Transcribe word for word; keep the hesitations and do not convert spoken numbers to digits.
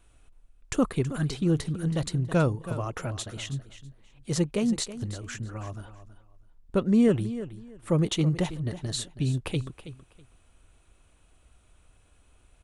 took him and healed him and let him go of our translation is against the notion rather, but merely from its indefiniteness being capable.